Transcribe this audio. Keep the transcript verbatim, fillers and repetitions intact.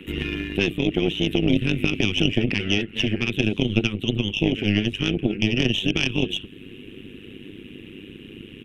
在佛州西总礼堂发表胜选感言，七十八岁的共和党总统候选人川普连任失败后